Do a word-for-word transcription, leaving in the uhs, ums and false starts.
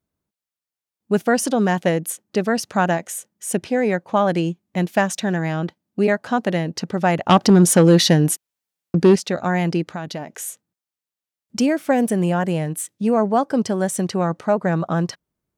With versatile methods, diverse products, superior quality, and fast turnaround, we are confident to provide optimum solutions to boost your R and D projects. Dear friends in the audience, you are welcome to listen to our program on